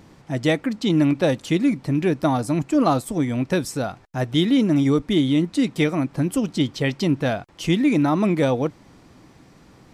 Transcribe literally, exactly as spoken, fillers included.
Ajakir chi nang ta chilik tendre tang zang chula su yong tepsa. Adili nang yopi yen chi kegang tanzuk chi cherchin ta chilik namang ga wat